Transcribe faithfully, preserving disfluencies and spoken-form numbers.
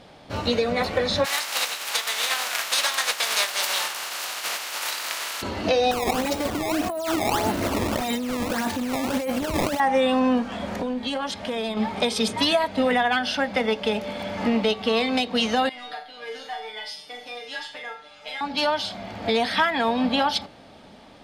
y de unas personas que deberían, iban a depender de mí. En este tiempo, el conocimiento de Dios era de un, un Dios que existía. Tuve la gran suerte de que, de que Él me cuidó y nunca tuve duda de la existencia de Dios, pero era un Dios lejano, un Dios